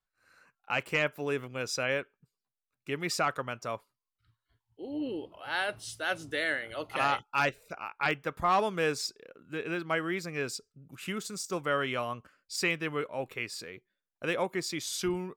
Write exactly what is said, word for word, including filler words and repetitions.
I can't believe I'm going to say it. Give me Sacramento. Ooh, that's that's daring. Okay. Uh, I, I, the problem is, th- my reasoning is Houston's still very young. Same thing with O K C. I think O K C soon